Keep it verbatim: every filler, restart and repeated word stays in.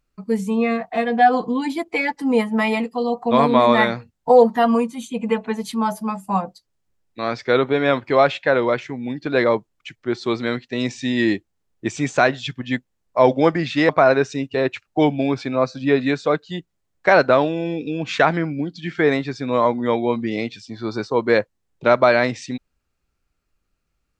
A cozinha era da lu- luz de teto mesmo. Aí ele colocou uma Normal, luminária. né? Ou tá muito chique, depois eu te mostro uma foto. Nossa, quero ver mesmo, porque eu acho, cara, eu acho muito legal, tipo, pessoas mesmo que têm esse, esse insight, tipo, de algum objeto, uma parada assim, que é, tipo, comum, assim, no nosso dia a dia, só que, cara, dá um, um charme muito diferente, assim, no, em algum ambiente, assim, se você souber trabalhar em cima